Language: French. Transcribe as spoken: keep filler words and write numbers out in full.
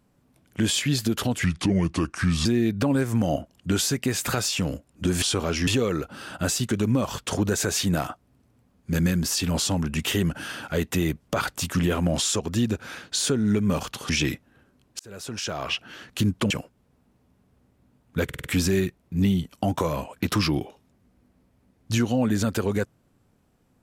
Le Suisse de trente-huit ans est accusé d'enlèvement, de séquestration, de sera jugé viol, ainsi que de meurtre ou d'assassinat. Mais même si l'ensemble du crime a été particulièrement sordide, seul le meurtre jugé. C'est la seule charge qui ne tombe. L'accusé nie encore et toujours. Durant les interrogatoires,